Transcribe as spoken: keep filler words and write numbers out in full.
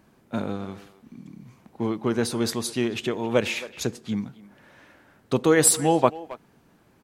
kvůli té souvislosti ještě o verš předtím. Toto je smlouva,